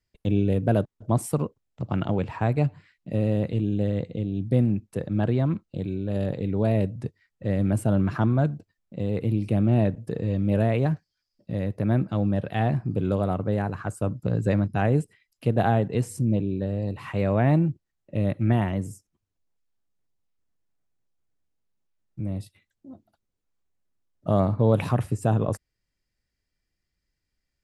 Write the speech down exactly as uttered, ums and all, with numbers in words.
البلد مصر طبعا أول حاجة. آه، ال- البنت مريم، ال- الواد آه، مثلا محمد، آه، الجماد آه، مراية، آه، تمام، أو مرآة باللغة العربية على حسب زي ما أنت عايز. كده قاعد اسم ال- الحيوان آه، ماعز. ماشي. اه هو الحرف سهل أصلا.